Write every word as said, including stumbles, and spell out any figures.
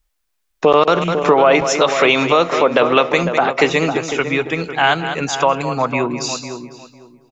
Perl provides a framework for developing, packaging, distributing, and installing modules.